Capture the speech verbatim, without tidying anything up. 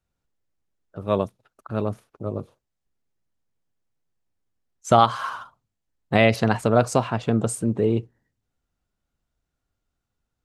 غلط غلط غلط. صح. ماشي، انا هحسب لك صح عشان بس انت ايه.